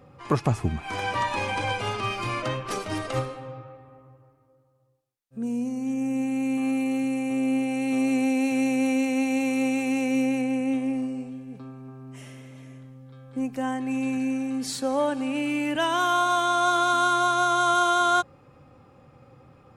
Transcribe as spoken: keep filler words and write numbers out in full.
Προσπαθούμε. Μη κάνεις όνειρα.